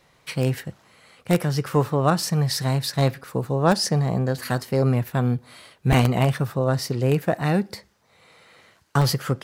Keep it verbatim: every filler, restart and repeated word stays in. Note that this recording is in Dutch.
geven. Kijk, als ik voor volwassenen schrijf, schrijf ik voor volwassenen. En dat gaat veel meer van mijn eigen volwassen leven uit. Als ik voor